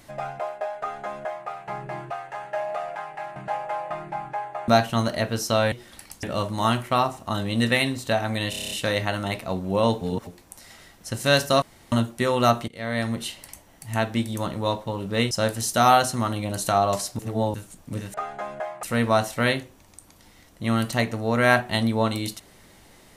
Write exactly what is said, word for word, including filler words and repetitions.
Back to another episode of Minecraft. I'm Intervene. Today I'm going to show you how to make a whirlpool. So first off, you want to build up your area in which how big you want your whirlpool to be. So for starters, I'm only going to start off with a wall with a three by three. Then you want to take the water out and you want to use